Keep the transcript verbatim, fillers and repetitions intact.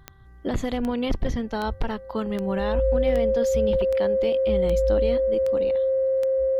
La ceremonia es presentada para conmemorar un evento significante en la historia de Corea.